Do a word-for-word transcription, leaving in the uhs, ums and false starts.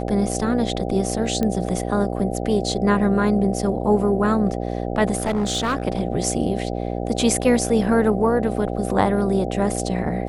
been astonished at the assertions of this eloquent speech had not her mind been so overwhelmed by the sudden shock it had received that she scarcely heard a word of what was laterally addressed to her.